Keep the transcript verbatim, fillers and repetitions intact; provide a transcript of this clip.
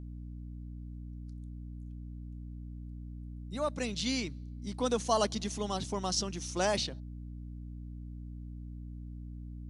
E eu aprendi, e quando eu falo aqui de formação de flecha,